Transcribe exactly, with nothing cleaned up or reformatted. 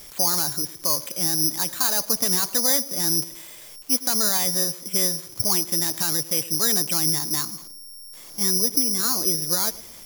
Forma who spoke, and I caught up with him afterwards, and he summarizes his points in that conversation. We're going to join that now. And with me now is Rod.